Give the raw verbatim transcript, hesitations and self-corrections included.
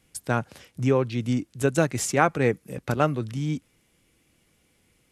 di oggi di Zazà, che si apre eh, parlando di